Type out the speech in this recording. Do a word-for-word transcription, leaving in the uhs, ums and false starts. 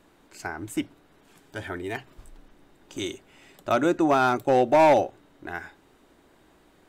สามสิบแต่แถวนี้นะโอเคต่อด้วยตัว global นะ